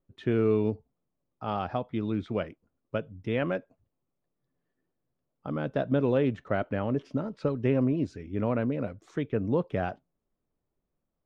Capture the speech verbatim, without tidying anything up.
to uh, help you lose weight. But damn it, I'm at that middle age crap now, and it's not so damn easy. You know what I mean? I freaking look at